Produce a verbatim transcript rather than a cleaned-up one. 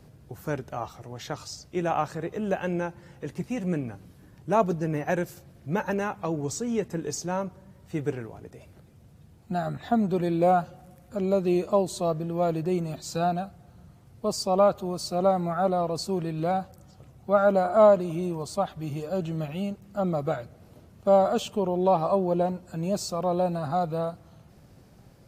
وفرد آخر وشخص إلى آخره، إلا أن الكثير منا لابد أن يعرف معنى أو وصية الإسلام في بر الوالدين. نعم، الحمد لله الذي أوصى بالوالدين إحسانا، والصلاة والسلام على رسول الله وعلى آله وصحبه أجمعين، أما بعد، فأشكر الله أولا أن يسر لنا هذا